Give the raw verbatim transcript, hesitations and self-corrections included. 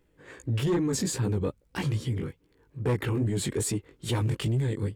Game ꯑꯁꯤ ꯁꯥꯟꯅꯕ ꯑꯩꯅ ꯌꯦꯡꯂꯣꯏ꯫ ꯕꯦꯛꯒ꯭ꯔꯥꯎꯟ ꯃ꯭ꯌꯨꯖꯤꯛ ꯑꯁꯤ ꯌꯥꯝꯅ ꯀꯤꯅꯤꯡꯉꯥꯏ ꯑꯣꯏ꯫